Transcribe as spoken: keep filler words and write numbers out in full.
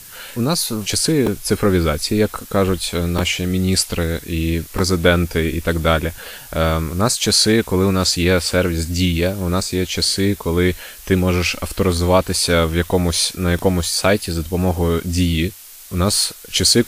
У нас в часи цифровізації, як кажуть наші міністри і президенти і так далі, у нас часи, коли у нас є сервіс Дія, у нас є часи, коли ти можеш авторизуватися в якомусь, на якомусь сайті за допомогою Дії. У нас часи,